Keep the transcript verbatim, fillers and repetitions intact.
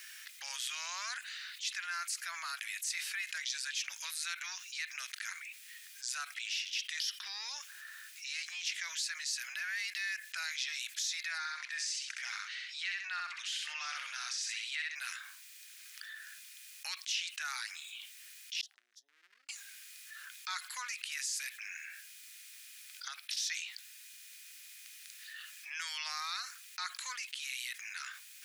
Pozor, čtrnáctka má dvě cifry, takže začnu odzadu jednotkami. Zapíš čtyřku, jednička už se mi sem nevejde, takže ji přidám k desítkám. jedna plus nula rovná se jedna. Odčítání. A kolik je sedm? A tři. Nula. A kolik je jedna?